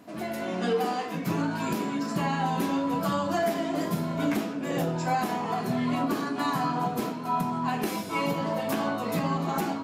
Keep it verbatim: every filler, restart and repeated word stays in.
Like the cookies out of an oven, you will try in my mouth. I can't get enough of your heart.